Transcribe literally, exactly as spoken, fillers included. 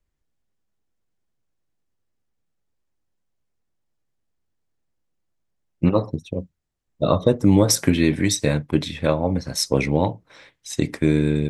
Non, c'est sûr. En fait, moi, ce que j'ai vu, c'est un peu différent, mais ça se rejoint. C'est que